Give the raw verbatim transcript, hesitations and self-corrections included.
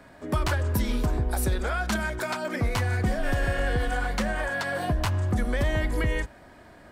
I said, no, try call me again, again. You make me